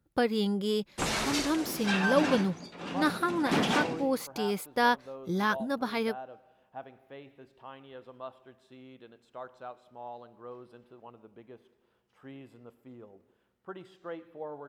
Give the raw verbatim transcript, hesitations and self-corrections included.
ꯄꯔꯦꯡꯒꯤ ꯈꯣꯡꯊꯥꯡꯁꯤꯡ ꯂꯧꯒꯅꯨ꯫ ꯅꯍꯥꯛꯅ ꯑꯩꯍꯥꯛꯄꯨ ꯁ꯭ꯇꯦꯖꯗ ꯂꯥꯛꯅꯕ ꯍꯥꯏꯔꯛ Having faith as tiny as a mustard seed, and it starts out small and grows into one of the biggest trees in the field. Pretty straightforward